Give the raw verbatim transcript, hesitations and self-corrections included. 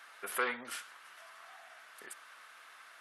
the things